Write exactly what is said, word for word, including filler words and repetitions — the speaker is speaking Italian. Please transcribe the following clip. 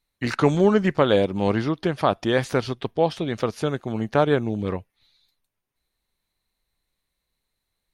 Il Comune di Palermo risulta infatti essere sottoposto ad infrazione comunitaria n.